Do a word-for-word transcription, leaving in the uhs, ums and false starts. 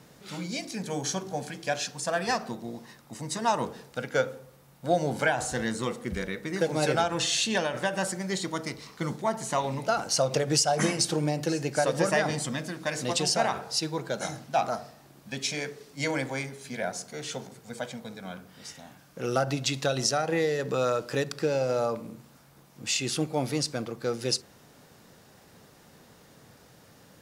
tu intri într-un ușor conflict chiar și cu salariatul, cu, cu funcționarul, pentru că omul vrea să rezolve cât de repede, cât funcționarul și el ar vrea, dar se gândește poate că nu poate sau nu. Da, sau trebuie să aibă instrumentele de care vorbeam. Sau trebuie să aibă instrumentele cu care se poate opera. Sigur că da. Da. da. Deci e o nevoie firească și o voi face în continuare. Asta. La digitalizare, bă, cred că, și sunt convins pentru că veți